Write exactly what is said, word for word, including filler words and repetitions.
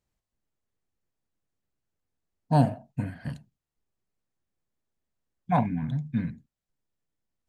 ああ、はいはい。まあまあね。うん。